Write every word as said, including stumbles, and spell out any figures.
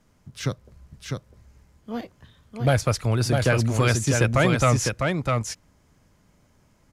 Shot, shot. Oui. Ouais. Ben, c'est parce qu'on laisse ben, le caribou forestier s'éteindre, tandis